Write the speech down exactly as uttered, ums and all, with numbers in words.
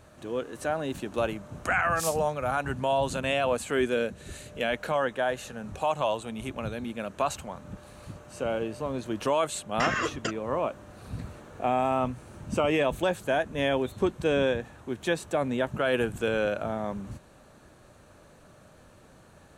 Do it. It's only if you're bloody barreling along at one hundred miles an hour through the, you know, corrugation and potholes, when you hit one of them, you're going to bust one. So as long as we drive smart, it should be all right. Um, so yeah, I've left that. Now we've put the, we've just done the upgrade of the um,